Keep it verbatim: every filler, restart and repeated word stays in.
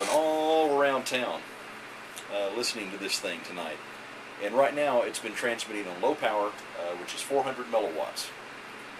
all around town uh, listening to this thing tonight. And right now it's been transmitting on low power, uh, which is four hundred milliwatts.